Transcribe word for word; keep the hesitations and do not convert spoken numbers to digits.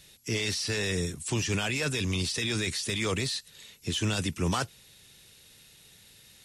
es eh, funcionaria del Ministerio de Exteriores, es una diplomática.